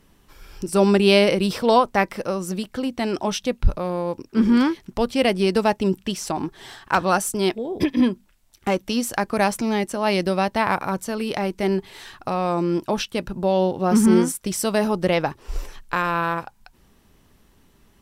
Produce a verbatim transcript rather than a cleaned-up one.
zomrie rýchlo, tak zvykli ten oštep uh, mm-hmm. potierať jedovatým tysom. A vlastne uh. aj tys ako rastlina je celá jedovatá a, a celý aj ten um, oštep bol vlastne mm-hmm. z tysového dreva. A